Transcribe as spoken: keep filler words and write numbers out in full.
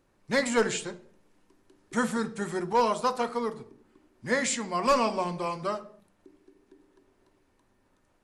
Ne güzel işte. Püfür püfür boğazda takılırdın. Ne işin var lan Allah'ın dağında?